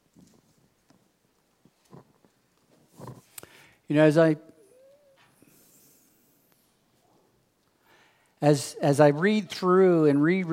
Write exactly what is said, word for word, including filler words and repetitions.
You know, as I as as I read through and read